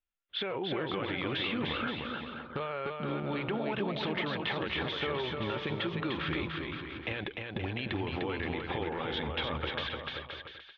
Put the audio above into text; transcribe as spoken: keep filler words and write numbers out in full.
So, so we're going to use humor. But we don't want to insult your intelligence, so nothing too goofy. And, and we need to avoid any polarizing topics.